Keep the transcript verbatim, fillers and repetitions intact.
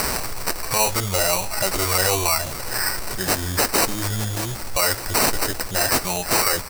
Calvin Rail has a rail line that is used exclusively by Pacific National Freight